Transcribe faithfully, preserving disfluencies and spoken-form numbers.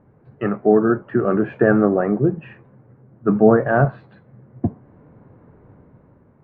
in order to understand the language? The boy asked.